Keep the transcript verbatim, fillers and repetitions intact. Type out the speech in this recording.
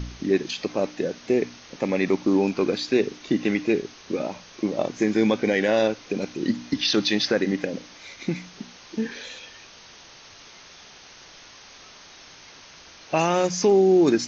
家でちょっとパッてやって、たまに録音とかして聞いてみて、うわ、うわ、全然うまくないなーってなって意気消沈したりみたいな。ああ、そうです